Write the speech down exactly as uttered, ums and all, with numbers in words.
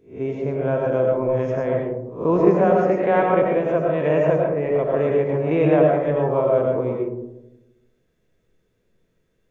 शिमला तरफ हो गए साइड, तो उस हिसाब से क्या प्रेफरेंस अपने रह सकते हैं कपड़े के, ठंडी इलाके में होगा अगर कोई